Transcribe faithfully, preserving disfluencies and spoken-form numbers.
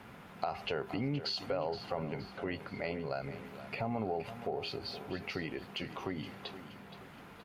After being expelled from the Greek mainland, Commonwealth forces retreated to Crete.